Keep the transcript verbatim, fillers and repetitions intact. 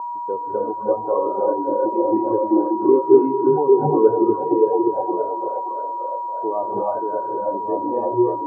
Когда ему хватало за эти пережить, можно было пережить. Славно, движение.